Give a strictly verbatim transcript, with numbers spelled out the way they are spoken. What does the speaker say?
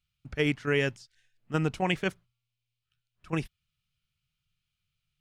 Patriots. And then the twenty-fifth, twenty